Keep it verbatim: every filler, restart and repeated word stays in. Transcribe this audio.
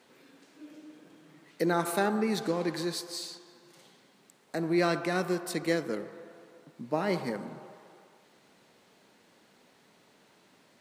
In our families, God exists, and we are gathered together by him.